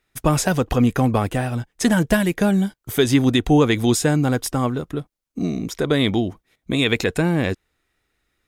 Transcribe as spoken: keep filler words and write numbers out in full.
Vous pensez à votre premier compte bancaire, là. Tu sais, dans le temps à l'école, là, vous faisiez vos dépôts avec vos scènes dans la petite enveloppe, là. Hum, c'était bien beau. Mais avec le temps...